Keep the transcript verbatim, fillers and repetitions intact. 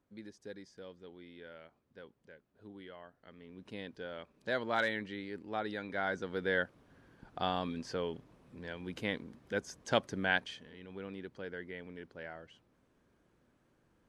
be the steady selves that we uh, that that who we are. I mean, we can't. Uh, they have a lot of energy, a lot of young guys over there, um, and so you know we can't. That's tough to match. You know, we don't need to play their game. We need to play ours.